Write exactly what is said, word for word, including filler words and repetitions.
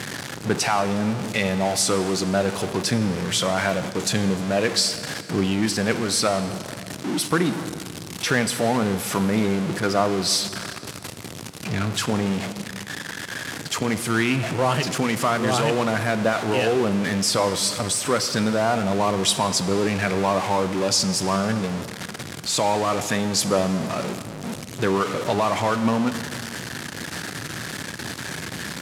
battalion and also was a medical platoon leader. So I had a platoon of medics that we used, and it was um, it was pretty transformative for me because I was, you know, twenty, twenty-three right. to twenty-five years right. old when I had that role, yeah. and, and so I was I was thrust into that and a lot of responsibility and had a lot of hard lessons learned and saw a lot of things. But, um, uh, there were a lot of hard moments.